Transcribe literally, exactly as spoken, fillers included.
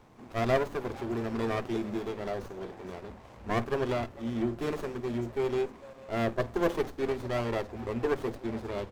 കാലാവസ്ഥ കുറച്ചുകൂടി നമ്മുടെ നാട്ടിലെ ഇന്ത്യയിലെ കാലാവസ്ഥ പോലെ തന്നെയാണ്. മാത്രമല്ല ഈ യു കെനെ സംബന്ധിച്ച് യു കെയിൽ പത്ത് വർഷം എക്സ്പീരിയൻസിനായ ഒരാൾക്കും രണ്ട് വർഷം എക്സ്പീരിയൻസിനായ